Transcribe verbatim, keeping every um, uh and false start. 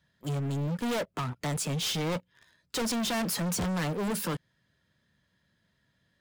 也名列榜单前十。旧金山存钱买屋所